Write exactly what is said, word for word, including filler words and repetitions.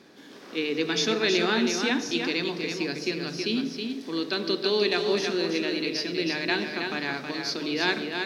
eh, de mayor relevancia y queremos que siga siendo así. Por lo tanto, todo el apoyo desde la dirección de La Granja para consolidar